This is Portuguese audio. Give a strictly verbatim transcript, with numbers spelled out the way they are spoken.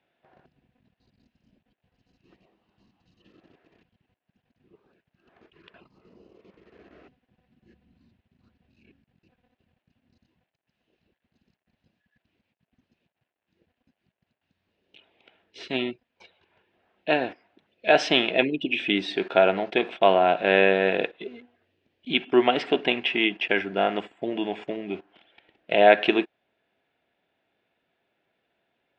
Sim. É, é assim, é muito difícil, cara, não tenho o que falar. É, e por mais que eu tente te ajudar, no fundo, no fundo, é aquilo